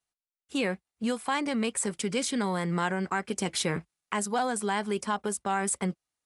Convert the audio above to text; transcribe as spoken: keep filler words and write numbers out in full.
Here, you'll find a mix of traditional and modern architecture, as well as lively tapas bars and